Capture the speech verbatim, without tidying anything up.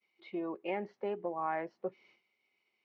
to and stabilize the